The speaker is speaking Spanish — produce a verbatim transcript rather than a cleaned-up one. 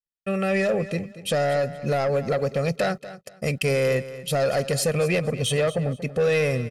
una vida útil. O sea, la, la cuestión está en que, o sea, hay que hacerlo bien, porque eso lleva como un tipo de,